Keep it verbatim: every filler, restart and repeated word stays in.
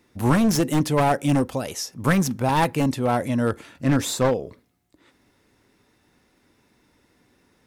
brings it into our inner place, brings it back into our inner inner soul.